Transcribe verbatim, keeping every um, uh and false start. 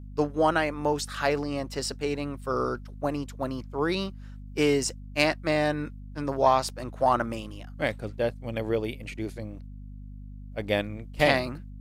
the one I'm most highly anticipating for twenty twenty-three is Ant-Man and the Wasp and Quantumania. Right, because that's when they're really introducing, again, Kang. Kang.